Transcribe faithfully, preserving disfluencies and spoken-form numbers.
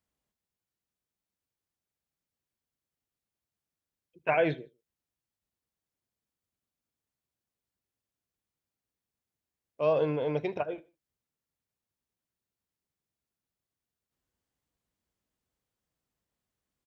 انت عايزه. اه، إن انك انت عايز.